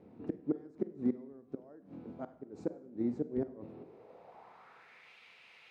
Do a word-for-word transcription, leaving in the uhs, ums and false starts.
Dick Maskins, the owner of Dart, back in the seventies, and we have a